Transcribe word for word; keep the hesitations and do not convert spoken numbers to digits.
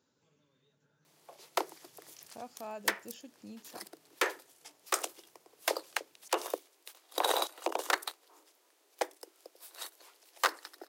Ха-ха, да ты шутница.